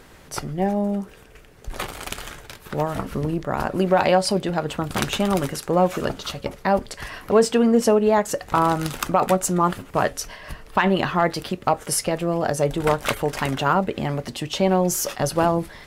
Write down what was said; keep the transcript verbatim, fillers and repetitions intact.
to know. For Libra. Libra, I also do have a Twin Flame channel. Link is below if you'd like to check it out. I was doing the Zodiacs um, about once a month, but finding it hard to keep up the schedule as I do work a full-time job and with the two channels as well.